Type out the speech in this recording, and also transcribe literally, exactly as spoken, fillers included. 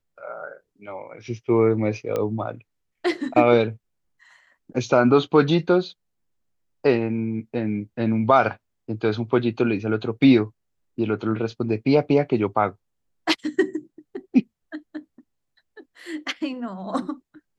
Ay, no, eso estuvo demasiado mal. A ver, están dos pollitos en, en, en un bar. Entonces un pollito le dice al otro pío y el otro le responde pía, pía, que yo pago. Ay, no.